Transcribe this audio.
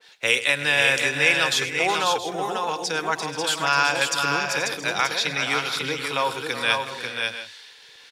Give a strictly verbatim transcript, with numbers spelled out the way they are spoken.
Hey, en uh, de en, Nederlandse uh, porno-omroep had uh, Martin Bosma het genoemd, hè? Uh, aangezien de Jurgen Geluk, geloof ik, een... Uh,